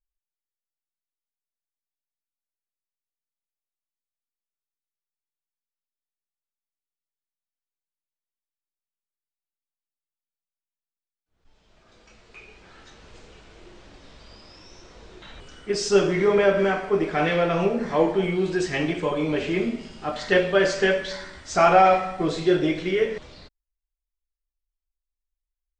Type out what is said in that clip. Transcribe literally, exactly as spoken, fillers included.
इस वीडियो में अब मैं आपको दिखाने वाला हूँ how to use this handy fogging machine. आप स्टेप बाय स्टेप सारा प्रोसीजर देख लिए।